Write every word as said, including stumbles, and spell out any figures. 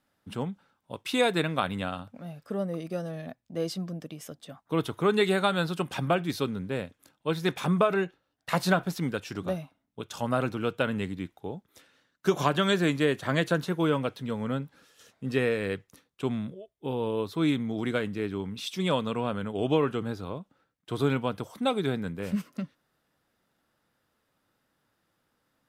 좀 어, 피해야 되는 거 아니냐. 네, 그런 의견을 내신 분들이 있었죠. 그렇죠. 그런 얘기 해가면서 좀 반발도 있었는데 어쨌든 반발을 다 진압했습니다. 주류가. 네. 뭐 전화를 돌렸다는 얘기도 있고 그 과정에서 이제 장해찬 최고위원 같은 경우는 이제 좀 어, 소위 뭐 우리가 이제 좀 시중의 언어로 하면 오버를 좀 해서 조선일보한테 혼나기도 했는데